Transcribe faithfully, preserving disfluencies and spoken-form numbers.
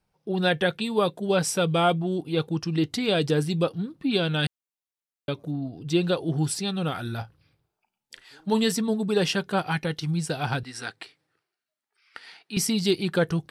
unatakiwa kuwa sababu ya kutuletea jaziba mpya na ya kujenga uhusiano na Allah. Mwenyezi Mungu bila shaka atatimiza ahadi zake. Isije ikatokea